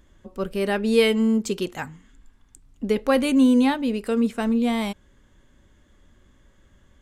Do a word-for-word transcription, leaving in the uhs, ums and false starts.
porque era bien chiquita. Después de niña viví con mi familia en